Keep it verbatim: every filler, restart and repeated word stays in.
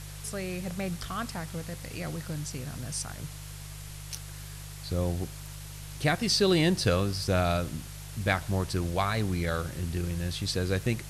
had made contact with it, but yeah, we couldn't see it on this side. So Kathy Siliento is uh, back more to why we are doing this. She says, I think